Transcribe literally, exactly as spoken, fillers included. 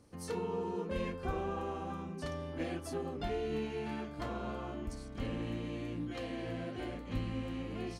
Zu mir kommt, wer zu mir kommt, den werde ich